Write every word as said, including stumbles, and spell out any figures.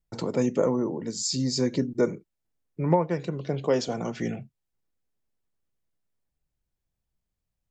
هتبقى دايبه قوي ولذيذه جدا. المره الجايه كان مكان كويس واحنا عارفينه.